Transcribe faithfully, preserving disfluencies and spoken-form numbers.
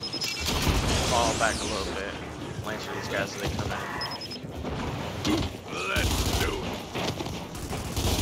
fall back a little bit. Lance for these guys so they come in. Let's do it.